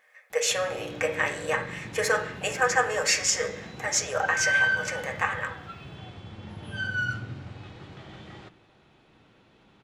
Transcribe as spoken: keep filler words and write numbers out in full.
的修女跟她一样，就说临床上没有失智，但是有阿兹海默症的大脑。